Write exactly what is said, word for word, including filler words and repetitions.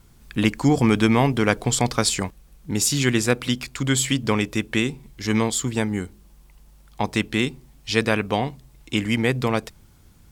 Les cours me demandent de la concentration, mais si je les applique tout de suite dans les T P, je m'en souviens mieux. En T P, j'aide Alban et lui m'aide dans la tête.